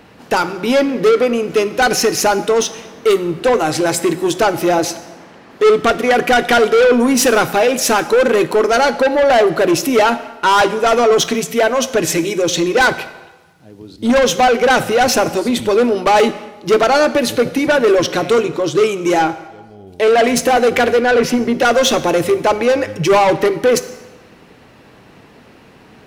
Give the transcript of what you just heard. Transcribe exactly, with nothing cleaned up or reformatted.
también deben intentar ser santos en todas las circunstancias. El patriarca caldeo Luis Rafael Sacco recordará cómo la Eucaristía ha ayudado a los cristianos perseguidos en Irak. Y Osval Gracias, arzobispo de Mumbai, llevará la perspectiva de los católicos de India. En la lista de cardenales invitados aparecen también Joao Tempest,